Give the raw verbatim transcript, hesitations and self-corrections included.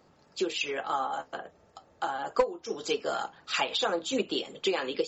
就是呃呃构筑这个海上据点的这样的一个